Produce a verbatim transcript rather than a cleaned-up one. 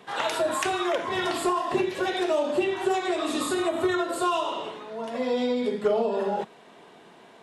I said, sing your favorite song. Keep drinking, though. Keep drinking as you sing your favorite song. Way to go.